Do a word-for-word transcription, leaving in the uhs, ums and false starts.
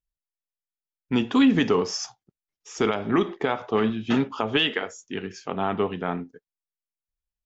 Ni tuj vidos, se la ludkartoj vin pravigas, diris Fernando ridante.